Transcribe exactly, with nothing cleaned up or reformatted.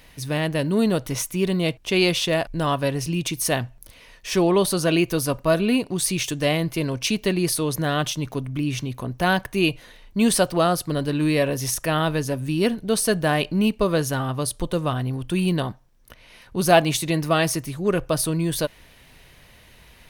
izvede nujno testiranje, če je še nove različice. Šolo so za leto zaprli, vsi študentje in učitelji so označeni kot bližnji kontakti. New South Wales pa nadaljuje raziskave za vir, do sedaj ni povezava s potovanjem v tujino. V zadnjih štiriindvajsetih urah pa so v New South